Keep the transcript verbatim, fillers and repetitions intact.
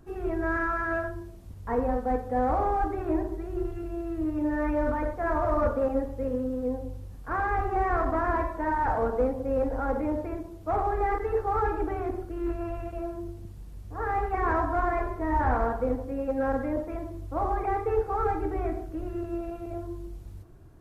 Ayo baca Odin Sin, ayo baca Odin Sin, ayo baca Odin Sin, Odin Sin, boleh dihoj miskin. Ayo baca Odin Sin, Odin Sin, boleh dihoj miskin.